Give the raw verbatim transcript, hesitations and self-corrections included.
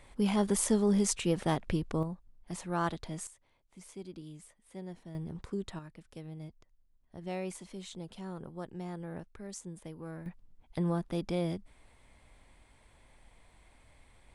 We have the civil history of that people, as Herodotus, Thucydides, Xenophon, and Plutarch have given it, a very sufficient account of what manner of persons they were and what they did.